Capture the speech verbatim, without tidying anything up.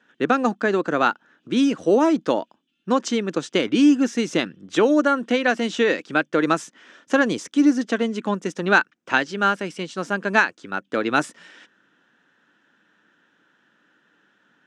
レバンガ北海道からは B ホワイトのチームとしてリーグ推薦ジョーダン・テイラー選手決まっております。さらにスキルズチャレンジコンテストには田島朝日選手の参加が決まっております。